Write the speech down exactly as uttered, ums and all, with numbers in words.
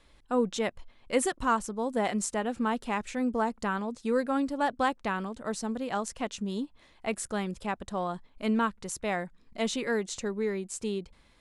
Oh, Jip, is it possible that instead of my capturing Black Donald, you are going to let Black Donald or somebody else catch me?" exclaimed Capitola, in mock despair, as she urged her wearied steed.